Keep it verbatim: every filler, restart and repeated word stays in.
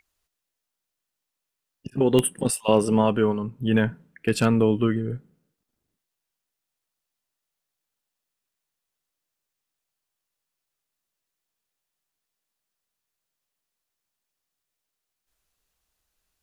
Bir de oda tutması lazım abi onun yine. Geçen de olduğu gibi.